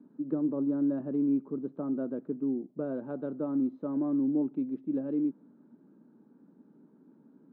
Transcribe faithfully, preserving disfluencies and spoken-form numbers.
گەندەڵیان لە هەرێمی کوردستاندا دەکرد و بە هەدەردانی سامان و مڵکی گشتی لە هەرێمی